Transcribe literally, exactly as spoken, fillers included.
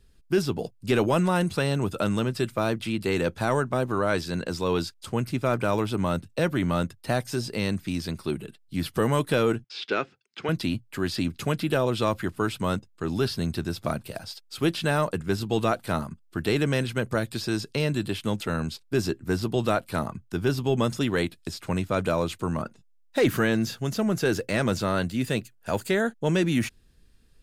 Visible. Get a one-line plan with unlimited five G data powered by Verizon as low as twenty-five dollars a month every month, taxes and fees included. Use promo code stuff twenty to receive twenty dollars off your first month for listening to this podcast. Switch now at visible dot com. For data management practices and additional terms, visit visible dot com. The Visible monthly rate is twenty-five dollars per month. Hey friends, when someone says Amazon, do you think healthcare? Well, maybe you should.